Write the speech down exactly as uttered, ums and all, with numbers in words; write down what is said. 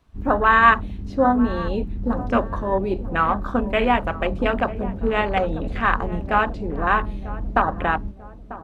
เพราะว่าช่วงนี้หลังจบโควิดเนาะคนก็อยากจะไปเที่ยวกับเพื่อนๆอะไรอย่างนี้ค่ะอันนี้ก็ถือว่าตอบรับ